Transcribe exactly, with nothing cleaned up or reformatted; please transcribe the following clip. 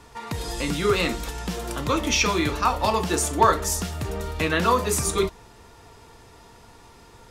and you're in. I'm going to show you how all of this works, and I know this is going to